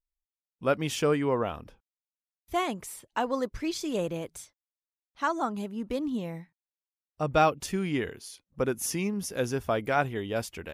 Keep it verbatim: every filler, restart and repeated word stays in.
Let me show you around. Thanks. I will appreciate it. How long have you been here? About two years, but it seems as if I got here yesterday.